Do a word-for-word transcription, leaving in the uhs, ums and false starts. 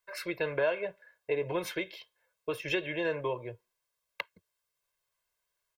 Saxe-Wittenberg et les Brunswick au sujet du Lunenburg.